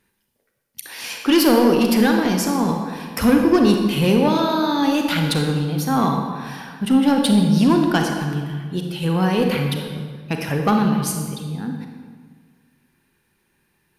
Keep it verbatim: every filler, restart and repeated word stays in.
그래서 이 드라마에서 결국은 이 대화의 단절로 인해서 종 샤오츠는 이혼까지 갑니다. 이 대화의 단절로. 그러니까 결과만 말씀드리면